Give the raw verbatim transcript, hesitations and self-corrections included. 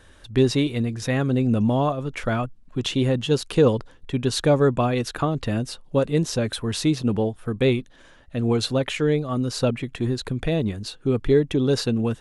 busy in examining the maw of a trout which he had just killed to discover by its contents what insects were seasonable for bait, and was lecturing on the subject to his companions, who appeared to listen with